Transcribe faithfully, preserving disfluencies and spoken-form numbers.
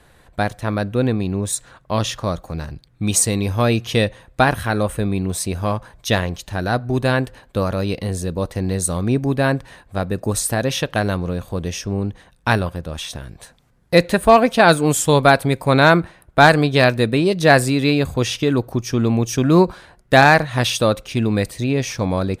بر تمدن مینوس آشکار کنند. میسنی هایی که برخلاف مینوسی ها جنگ طلب بودند، دارای انضباط نظامی بودند و به گسترش قلمرو خودشون علاقه داشتند. اتفاقی که از اون صحبت میکنم برمیگرده به یه جزیره خوشگل و کوچولو موچولو در هشتاد کیلومتری شمال